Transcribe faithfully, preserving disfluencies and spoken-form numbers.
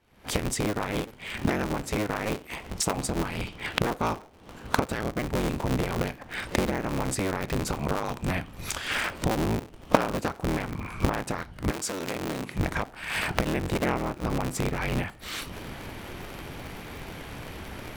เขียนซีไรท์ได้รางวัลซีไรท์สองสมัยแล้วก็เข้าใจว่าเป็นผู้หญิงคนเดียวเลยที่ได้รางวัลซีไรท์ถึงสองรอบนะผมรู้จักคุณแหม่มมาจากหนังสือเล่มหนึ่งนะครับเป็นเล่มที่ได้รางวัลซีไรท์นะ